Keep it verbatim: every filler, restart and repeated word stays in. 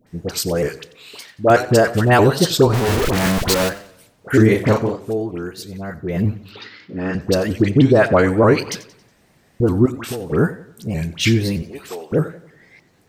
display it. But uh, for now, let's just go ahead and uh, create a couple of folders in our bin. And uh, you can do that by right the root folder and choosing new folder.